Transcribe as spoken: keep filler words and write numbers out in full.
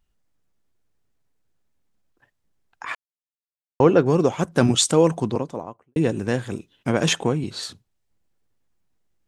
هاقول لك برضه حتى مستوى القدرات العقلية اللي داخل ما بقاش كويس.